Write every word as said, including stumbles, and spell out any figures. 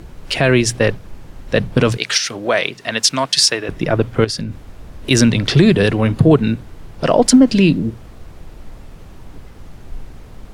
carries that that bit of extra weight. And it's not to say that the other person isn't included or important, but ultimately